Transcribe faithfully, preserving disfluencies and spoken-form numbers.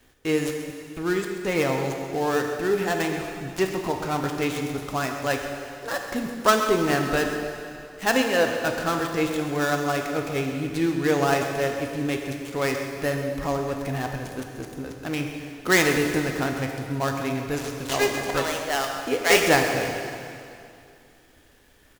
is through sales or through having difficult conversations with clients, like not confronting them, but having a, a conversation where I'm like, okay, you do realize that if you make this choice, then probably what's going to happen is this, this, and this. I mean, granted, it's in the context of marketing and business development. Truthfully, though, yeah, right? Exactly.